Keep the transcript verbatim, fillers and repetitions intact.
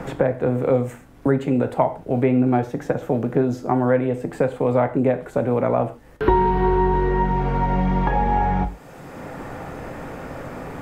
Aspect of, of reaching the top or being the most successful, because I'm already as successful as I can get because I do what I love.